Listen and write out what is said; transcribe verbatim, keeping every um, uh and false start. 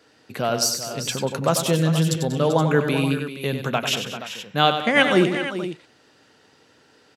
because internal combustion engines will no longer be in production. Now, apparently,